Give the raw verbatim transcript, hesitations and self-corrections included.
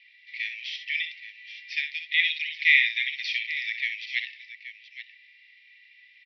Siento, y otro que es de educación, desde que vamos para allá, desde que vamos para allá.